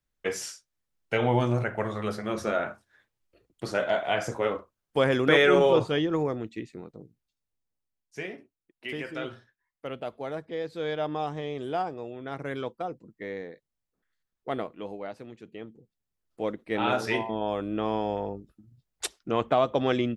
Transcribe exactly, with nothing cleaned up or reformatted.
pues tengo muy buenos recuerdos relacionados a, pues, a, a- a ese juego. Pues el uno punto Pero, seis yo lo jugué muchísimo también. ¿sí? ¿Qué, Sí, qué sí. tal? Pero ¿te acuerdas que eso era más en LAN o una red local? Porque, bueno, lo jugué hace mucho tiempo. Porque Ah, sí. no, no, no estaba como el